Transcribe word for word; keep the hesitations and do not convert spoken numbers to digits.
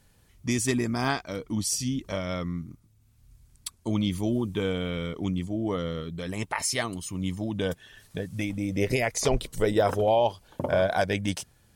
des éléments euh, aussi euh, au niveau de au niveau euh, de l'impatience, au niveau de, de des, des, des réactions qu'il pouvait y avoir euh, avec des